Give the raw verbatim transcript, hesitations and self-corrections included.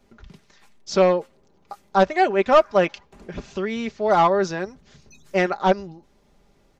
So I think I wake up like three, four hours in, and I'm